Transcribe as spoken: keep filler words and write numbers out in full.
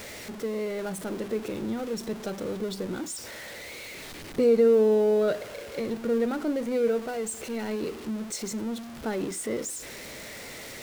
bastante pequeño respecto a todos los demás. Pero el problema con decir Europa es que hay muchísimos países